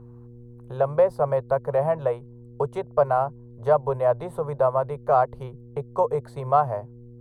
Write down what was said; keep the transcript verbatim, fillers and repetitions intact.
ਲੰਬੇ ਸਮੇਂ ਤੱਕ ਰਹਿਣ ਲਈ ਉਚਿਤ ਪਨਾਹ ਜਾਂ ਬੁਨਿਆਦੀ ਸੁਵਿਧਾਵਾਂ ਦੀ ਘਾਟ ਹੀ ਇੱਕੋ ਇੱਕ ਸੀਮਾ ਹੈ।